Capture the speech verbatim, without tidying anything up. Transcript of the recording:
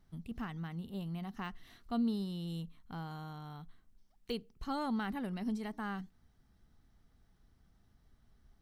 ที่ผ่านมานี่เองเนี่ยนะคะก็มีติดเพิ่มมาถ้าหรือไม่คุณจิรตา